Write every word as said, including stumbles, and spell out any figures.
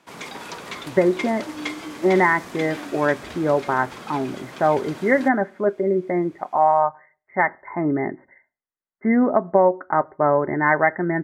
vacant, inactive, or a P O box only. So if you're going to flip anything to all check payments, do a bulk upload, and I recommend